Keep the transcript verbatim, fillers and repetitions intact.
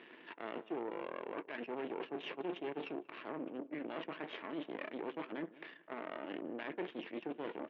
呃，就我感觉有时候球队接得住，还有羽毛球还强一些，有时候还能呃来个几局就这种